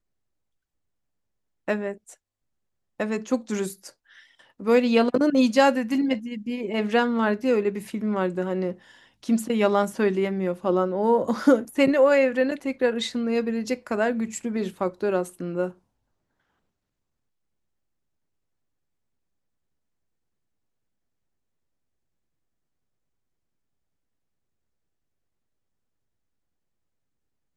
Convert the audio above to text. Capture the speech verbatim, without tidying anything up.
Evet. Evet, çok dürüst. Böyle yalanın icat edilmediği bir evren vardı ya, öyle bir film vardı hani, kimse yalan söyleyemiyor falan. O seni o evrene tekrar ışınlayabilecek kadar güçlü bir faktör aslında.